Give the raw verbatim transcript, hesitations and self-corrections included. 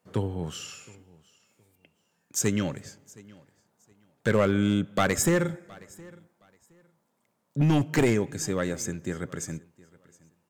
estos señores. Pero al parecer, no creo que se vaya a sentir representado.